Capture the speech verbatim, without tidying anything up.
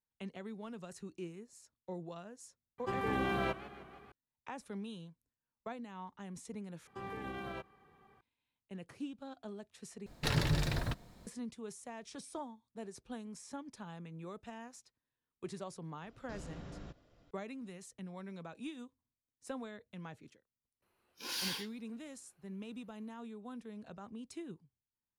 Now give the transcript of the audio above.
and every one of us who is, or was, or ever will. As for me, right now I am sitting in a in a Cuba electricity, listening to a sad chanson that is playing sometime in your past, which is also my present, writing this and wondering about you somewhere in my future. And if you're reading this, then maybe by now you're wondering about me too.